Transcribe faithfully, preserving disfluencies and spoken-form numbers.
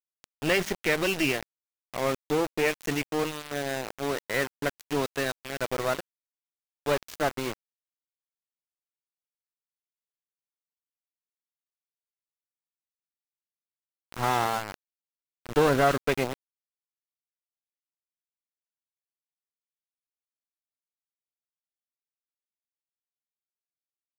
हमने इसे केबल दिया और दो पेयर सिलिकॉन वो एयर प्लग जो होते हैं अपने रबर वाले वो एक्स्ट्रा दिए। हाँ दो हजार रुपये के।